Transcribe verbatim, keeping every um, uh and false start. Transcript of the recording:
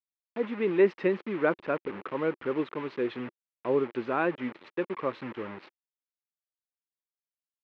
Had you been less tensely wrapped up in Comrade Preble's conversation, I would have desired you to step across and join us.